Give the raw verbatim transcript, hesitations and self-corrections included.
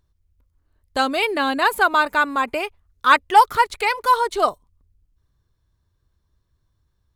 તમે નાના સમારકામ માટે આટલો ખર્ચ કેમ કહો છો?